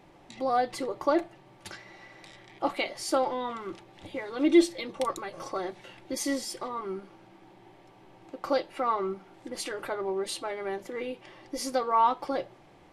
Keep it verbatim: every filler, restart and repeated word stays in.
blood to a clip. Okay, so, um, here, let me just import my clip. This is, um, a clip from Mister Incredible Spider-Man three. This is the raw clip